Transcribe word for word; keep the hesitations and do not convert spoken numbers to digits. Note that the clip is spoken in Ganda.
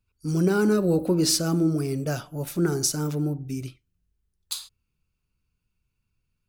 munaana bw'okubisaamu mwenda ofuna nsanvu mu bbiri.